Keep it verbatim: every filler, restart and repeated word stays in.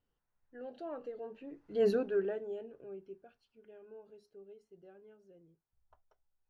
Longtemps interrompues, les eaux de l'Aniene ont été particulièrement restaurées ces dernières années.